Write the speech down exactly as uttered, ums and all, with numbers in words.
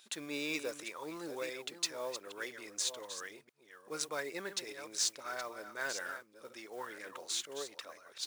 to me that the only way to tell an Arabian story was by imitating the style and manner of the Oriental storytellers.